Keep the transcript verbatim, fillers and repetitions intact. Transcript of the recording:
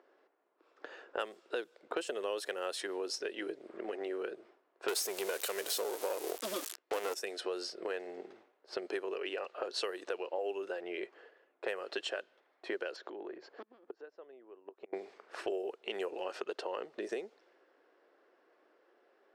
Um, the question that I was going to ask you was that you would, when you were first thinking about coming to Soul Revival, mm-hmm. one of the things was when some people that were young, oh, sorry, that were older than you came up to chat to you about schoolies. Mm-hmm. Was that something you were looking for in your life at the time, do you think?